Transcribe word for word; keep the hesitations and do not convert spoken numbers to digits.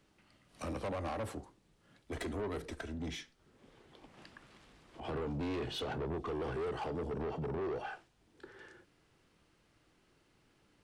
انا طبعا اعرفه لكن هو ما يفتكرنيش. محرم بيه صاحب ابوك الله يرحمه الروح بالروح.